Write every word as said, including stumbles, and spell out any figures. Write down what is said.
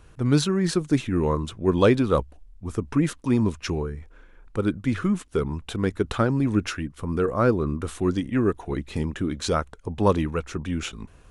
The miseries of the Hurons were lighted up with a brief gleam of joy, but it behooved them to make a timely retreat from their island before the Iroquois came to exact a bloody retribution.